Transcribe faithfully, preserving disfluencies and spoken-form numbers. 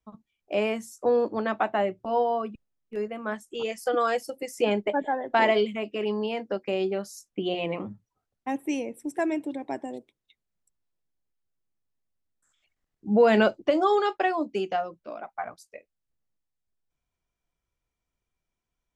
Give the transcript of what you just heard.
es un, una pata de pollo y demás, y eso no es suficiente para el requerimiento que ellos tienen. Así es, justamente una pata de pollo. Bueno, tengo una preguntita, doctora, para usted.